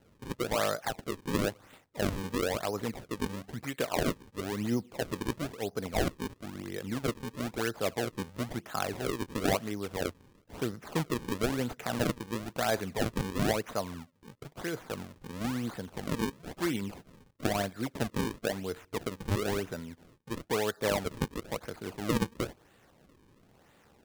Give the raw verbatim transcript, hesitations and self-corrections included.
more accessible and more elegant computer out. There were new possibilities opening up. The newer computers are both digitizers. If you want me with a simple surveillance camera to digitize and both avoid some pictures, some news and some screens, and recompose them with different floors and store it there on the processors.